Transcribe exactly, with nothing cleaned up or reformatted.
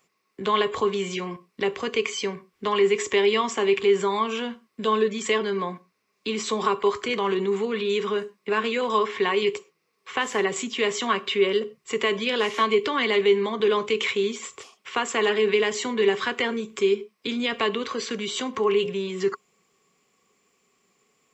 dans la provision, la protection, dans les expériences avec les anges, dans le discernement. Ils sont rapportés dans le nouveau livre « Warrior of Light ». Face à la situation actuelle, c'est-à-dire la fin des temps et l'avènement de l'Antéchrist, face à la révélation de la fraternité, il n'y a pas d'autre solution pour l'Église.